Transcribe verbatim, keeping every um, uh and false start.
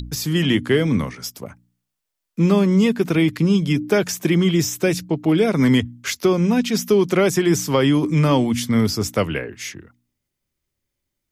с великое множество. Но некоторые книги так стремились стать популярными, что начисто утратили свою научную составляющую.